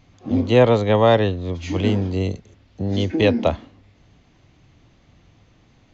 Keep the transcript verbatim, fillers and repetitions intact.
где разговаривать в блинде непета